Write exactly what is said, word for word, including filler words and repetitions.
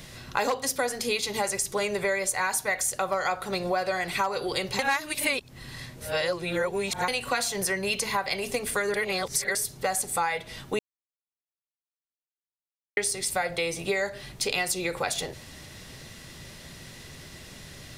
I hope this presentation has explained the various aspects of our upcoming weather and how it will impact. Any questions or need to have anything further specified, we sixty-five days a year to answer your question.